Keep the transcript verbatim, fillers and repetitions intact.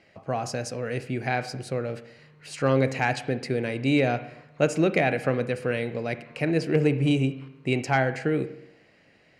process, or if you have some sort of strong attachment to an idea, let's look at it from a different angle. Like, can this really be the entire truth?